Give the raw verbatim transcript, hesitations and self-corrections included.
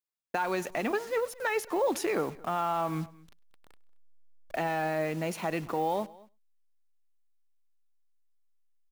that was, and it was, it was a nice goal too. Um, a nice headed goal.